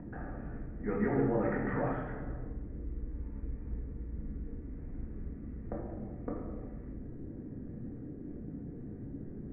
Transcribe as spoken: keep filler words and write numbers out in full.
You're the only one I can trust.